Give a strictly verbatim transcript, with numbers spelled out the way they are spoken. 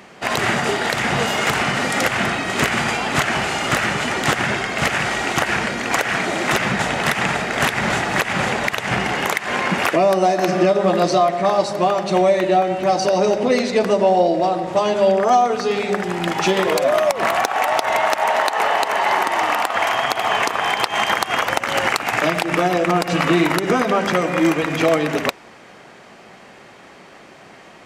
Well, ladies and gentlemen, as our cast march away down Castle Hill, please give them all one final rousing cheer. Thank you very much indeed. We very much hope you've enjoyed the